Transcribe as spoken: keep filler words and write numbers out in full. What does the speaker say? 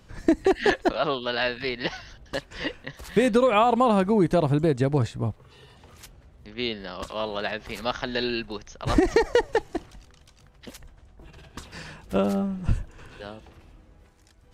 والله العظيم. في دروع ارمرها قوي ترى في البيت جابوها الشباب. يبيلنا والله العظيم ما خلى البوت عرفت.